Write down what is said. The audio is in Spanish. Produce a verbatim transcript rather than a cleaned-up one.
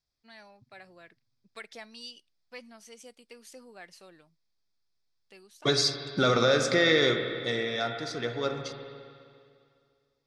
nuevo para jugar. Porque a mí, pues no sé si a ti te guste jugar solo. ¿Te gusta? Pues la verdad es que eh, antes solía jugar muchísimo